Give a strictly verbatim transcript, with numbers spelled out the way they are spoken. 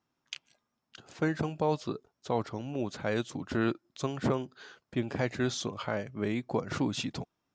分生孢子造成木材组织增生并开始损害维管束系统。